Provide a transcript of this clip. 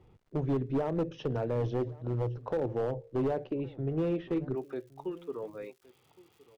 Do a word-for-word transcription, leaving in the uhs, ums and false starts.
Uwielbiamy przynależeć dodatkowo do jakiejś mniejszej grupy kulturowej